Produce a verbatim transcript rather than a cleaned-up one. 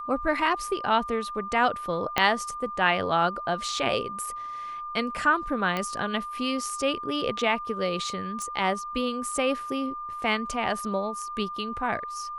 Or perhaps the authors were doubtful as to the dialogue of shades, and compromised on a few stately ejaculations as being safely phantasmal speaking parts.